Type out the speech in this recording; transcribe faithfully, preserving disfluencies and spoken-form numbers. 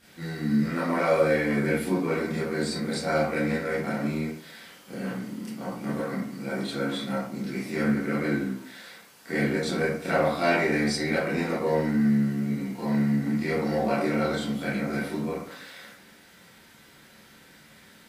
Un enamorado de, del fútbol, un tío que siempre está aprendiendo y para mí, eh, no, no creo que lo ha dicho él, es una intuición. Yo creo que el, que el hecho de trabajar y de seguir aprendiendo con, con un tío como Guardiola, que es un genio del fútbol,